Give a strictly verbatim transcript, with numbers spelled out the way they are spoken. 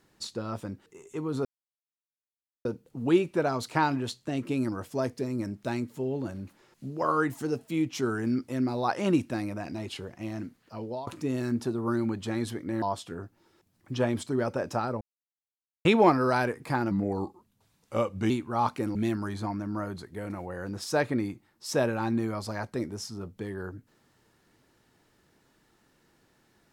stuff. And it was a, a week that I was kind of just thinking and reflecting and thankful and worried for the future in, in my life, anything of that nature. And I walked into the room with James McNair Foster. James threw out that title. He wanted to write it kind of more upbeat, rocking memories on them roads that go nowhere. And the second he said it, I knew, I was like, I think this is a bigger,